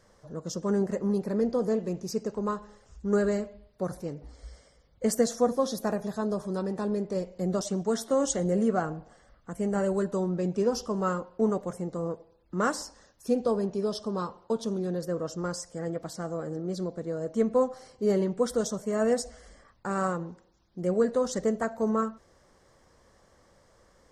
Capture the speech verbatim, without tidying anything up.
lo que supone un incremento del veintisiete coma nueve por ciento. Este esfuerzo se está reflejando fundamentalmente en dos impuestos. En el I V A, Hacienda ha devuelto un veintidós coma uno por ciento más, ciento veintidós coma ocho millones de euros más que el año pasado en el mismo periodo de tiempo, y en el impuesto de sociedades ha devuelto setenta coma